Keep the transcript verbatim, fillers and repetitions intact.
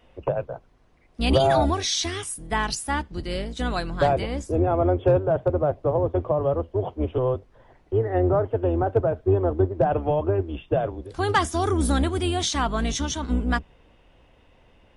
کردن. یعنی این آمار شصت درصد بوده جناب آقای مهندس؟ یعنی اولا چهل درصد بسته ها واسه کاربرا سوخت میشد. این انگار که قیمت بسته مقداری در واقع بیشتر بوده. خب این بسته ها روزانه بوده یا شبانه؟ چون شما